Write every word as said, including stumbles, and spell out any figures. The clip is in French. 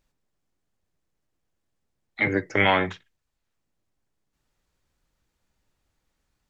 Exactement, oui.